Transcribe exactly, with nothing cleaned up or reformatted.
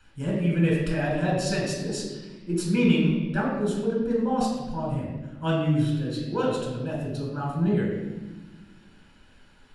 Yet even if Tad had sensed this, its meaning doubtless would have been lost upon him, unused as he was to the methods of Mountaineer.